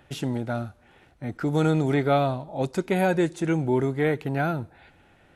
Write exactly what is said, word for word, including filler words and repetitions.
십니다. 그분은 우리가 어떻게 해야 될지를 모르게 그냥